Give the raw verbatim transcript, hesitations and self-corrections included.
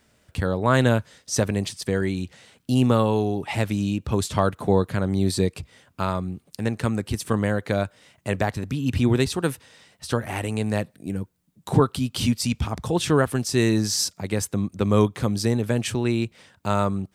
Carolina. Seven Inch, it's very emo, heavy, post-hardcore kind of music. Um, and then come the Kids for America and Back to the B E P, where they sort of start adding in that, you know, quirky, cutesy pop culture references. I guess the the Moog comes in eventually. Um,